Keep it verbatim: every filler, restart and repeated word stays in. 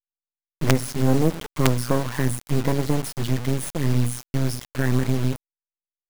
This unit also has intelligence duties and is used primarily